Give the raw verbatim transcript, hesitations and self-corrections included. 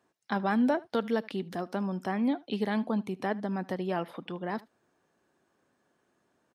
A banda, tot l'equip d'alta muntanya i gran quantitat de material fotogràfic.